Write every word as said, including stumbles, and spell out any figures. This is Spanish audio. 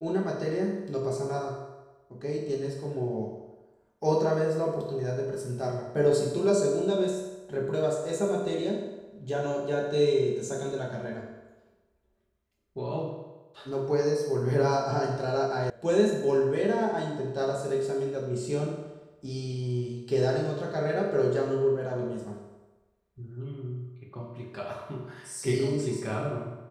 una materia, no pasa nada, ¿ok? Tienes como otra vez la oportunidad de presentarla. Pero si tú la segunda vez repruebas esa materia, ya, no, ya te, te sacan de la carrera. Wow. No puedes volver a, a entrar a, a... Puedes volver a, a intentar hacer examen de admisión y quedar en otra carrera, pero ya no volver a la misma. Mm, qué complicado. Sí, qué complicado.